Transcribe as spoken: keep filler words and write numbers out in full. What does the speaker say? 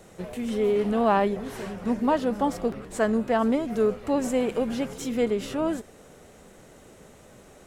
Puget, Noailles. Donc moi je pense que ça nous permet de poser, objectiver les choses.